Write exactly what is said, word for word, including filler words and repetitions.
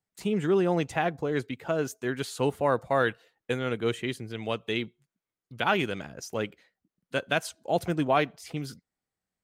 teams really only tag players because they're just so far apart in their negotiations and what they value them as. Like that, that's ultimately why teams